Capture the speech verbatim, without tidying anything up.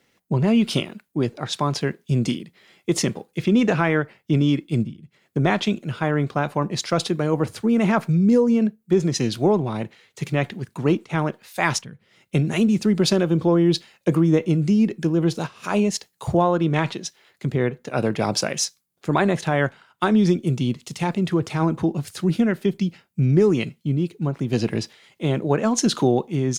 Well, now you can with our sponsor, Indeed. It's simple. If you need to hire, you need Indeed. The matching and hiring platform is trusted by over three and a half million businesses worldwide to connect with great talent faster. And ninety-three percent of employers agree that Indeed delivers the highest quality matches compared to other job sites. For my next hire, I'm using Indeed to tap into a talent pool of three hundred fifty million unique monthly visitors. And what else is cool is